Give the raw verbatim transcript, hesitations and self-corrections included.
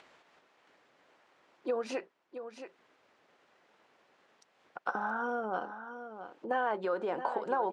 有日有日啊，那有点酷，那我